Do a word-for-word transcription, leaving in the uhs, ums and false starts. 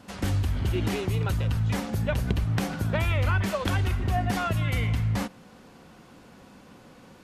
Vieni, vieni, vieni Matteo. Sì, andiamo. Ehi, rapido, dai, mettiti nelle mani.